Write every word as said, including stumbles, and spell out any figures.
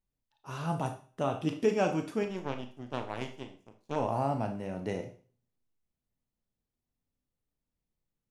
아 맞다. 빅뱅하고 트웬티원이 둘 다 와이티에 있었죠. 아 맞네요. 네.